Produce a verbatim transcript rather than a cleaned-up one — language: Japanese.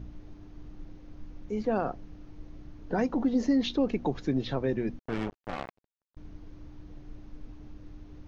え、じゃあ、外国人選手とは結構普通に喋るというか。